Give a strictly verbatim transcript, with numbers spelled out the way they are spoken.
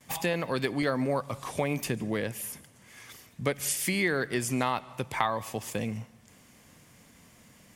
often or that we are more acquainted with. But fear is not the powerful thing.